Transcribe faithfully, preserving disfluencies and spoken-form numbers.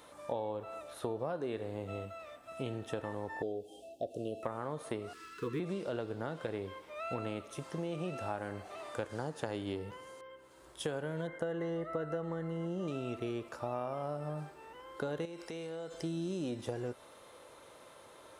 और शोभा दे रहे हैं। इन चरणों को अपने प्राणों से कभी भी अलग ना करें, उन्हें चित्त में ही धारण करना चाहिए। चरण तले पद्मनी रेखा, करे ते अति जल